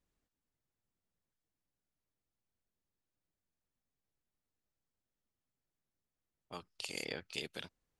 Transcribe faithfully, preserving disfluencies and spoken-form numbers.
Ok, ok, pero.